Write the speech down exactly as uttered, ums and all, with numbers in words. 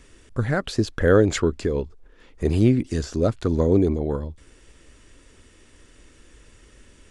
Perhaps his parents were killed, and he is left alone in the world.